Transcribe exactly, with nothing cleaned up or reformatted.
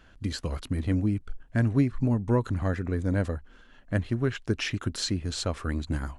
These thoughts made him weep, and weep more broken-heartedly than ever, and he wished that she could see his sufferings now.